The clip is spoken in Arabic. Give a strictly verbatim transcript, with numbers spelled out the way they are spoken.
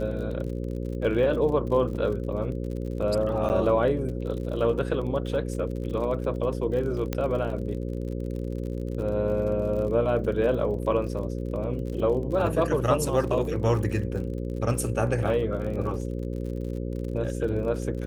الريال اوفر باورد قوي طبعا، فلو عايز لو داخل الماتش اكسب اللي هو اكسب خلاص وجايزز وبتاع بلعب بيه، بلعب بالريال او فرنسا مثلا تمام. لو بلعب بقى فرنسا برضه اوفر باورد جدا. فرنسا انت عندك ايوه ايوه نفس نفس